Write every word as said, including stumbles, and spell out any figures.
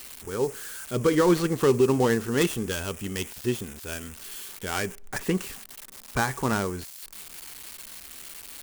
will, uh, but you're always looking for a little more information to help you make decisions. And yeah, I I think back when I was